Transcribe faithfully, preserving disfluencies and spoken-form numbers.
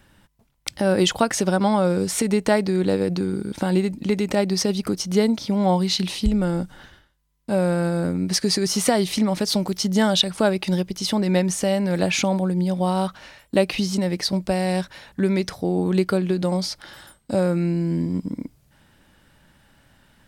Euh, et je crois que c'est vraiment euh, ces détails de, la, de, enfin les, les détails de sa vie quotidienne qui ont enrichi le film. Euh, euh, parce que c'est aussi ça, il filme en fait son quotidien à chaque fois avec une répétition des mêmes scènes, la chambre, le miroir, la cuisine avec son père, le métro, l'école de danse. Euh,